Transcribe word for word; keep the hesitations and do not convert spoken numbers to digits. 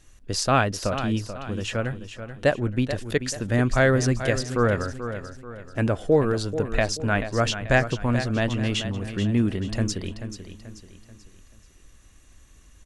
Besides, thought he, with a shudder, that would be to fix the vampire as a guest forever, and the horrors of the past night rushed back upon his imagination with renewed intensity.